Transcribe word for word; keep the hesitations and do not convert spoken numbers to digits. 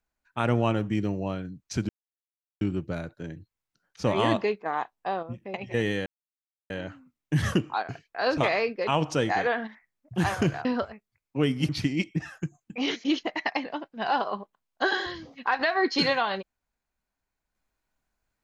I don't want to be the one to do, do the bad thing. So oh, you're I'll, a good guy. Oh, okay. Yeah, yeah, yeah. Right. Okay, so good. I'll take I it. Don't, I don't know. Like, wait, you cheat? Yeah, I don't know. I've never cheated on